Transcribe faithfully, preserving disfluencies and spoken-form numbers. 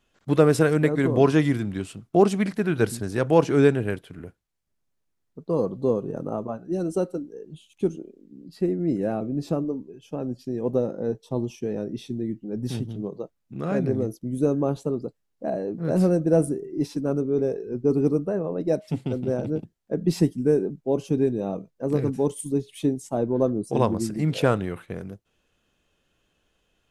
Bu da mesela örnek Ya veriyorum, doğru. borca girdim diyorsun. Borcu birlikte de ödersiniz ya. Borç ödenir her türlü. Doğru doğru yani abi. Hani yani zaten e, şükür şey mi ya abi, nişanlım şu an için iyi. O da e, çalışıyor yani, işinde gücünde, Hı diş hı. hekimi o da. Aynı Aynen. mühendis. Güzel maaşlarımız var. Yani ben Evet. hani biraz işin hani böyle gırgırındayım ama gerçekten de yani e, bir şekilde borç ödeniyor abi. Ya zaten Evet. borçsuz da hiçbir şeyin sahibi olamıyor senin Olamazsın. dediğin gibi yani. İmkanı yok yani.